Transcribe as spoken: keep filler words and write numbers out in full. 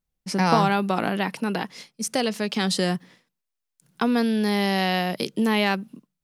Så att ja. bara bara räkna det. Istället för kanske ja men eh, när jag